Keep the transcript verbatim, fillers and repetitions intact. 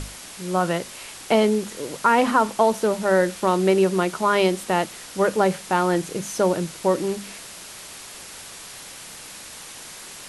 Love it. And I have also heard from many of my clients that work-life balance is so important.